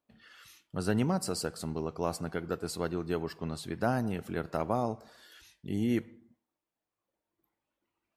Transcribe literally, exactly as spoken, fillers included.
Заниматься сексом было классно, когда ты сводил девушку на свидание, флиртовал и